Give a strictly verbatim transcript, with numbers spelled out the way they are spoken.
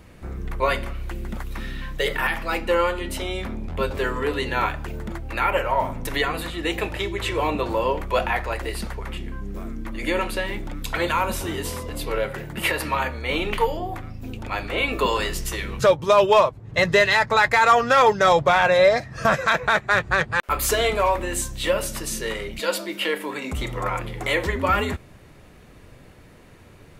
Like, they act like they're on your team, but they're really not. Not at all. To be honest with you, they compete with you on the low, but act like they support you. You get what I'm saying? I mean, honestly, it's, it's whatever. Because my main goal, my main goal is to... So blow up, and then act like I don't know nobody. I'm saying all this just to say, just be careful who you keep around you. Everybody...